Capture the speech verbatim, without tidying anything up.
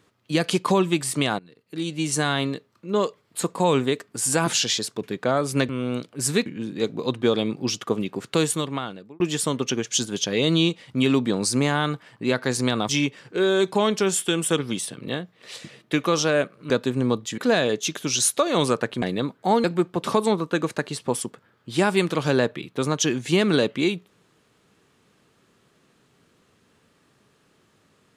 jakiekolwiek zmiany, redesign, no cokolwiek, zawsze się spotyka z neg- zwykłym jakby odbiorem użytkowników. To jest normalne, bo ludzie są do czegoś przyzwyczajeni, nie lubią zmian, jakaś zmiana wchodzi, yy, kończę z tym serwisem, nie? Tylko że w negatywnym oddziale ci, którzy stoją za takim designem, oni jakby podchodzą do tego w taki sposób. Ja wiem trochę lepiej, to znaczy wiem lepiej,